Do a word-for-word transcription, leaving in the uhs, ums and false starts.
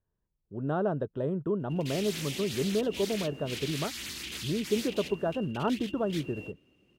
உன்னால அந்த கிளையண்ட்டும் நம்ம மேனேஜ்மெண்ட்டும் என் மேல கோபமா இருக்காங்க தெரியுமா? நீ செஞ்ச தப்புக்காக நான் திட்டு வாங்கிட்டு இருக்கேன்.